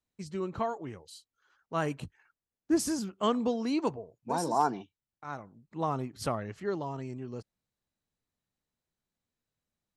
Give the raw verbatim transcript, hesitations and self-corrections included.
he's doing cartwheels. Like, this is unbelievable. Why this Lonnie? Is, I don't, Lonnie. Sorry, if you're Lonnie and you're listening.